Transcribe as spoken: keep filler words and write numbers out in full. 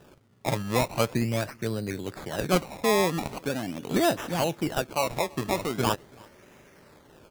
of what healthy masculinity looks like. That's whole masculinity. Yes, healthy, I call it healthy masculinity.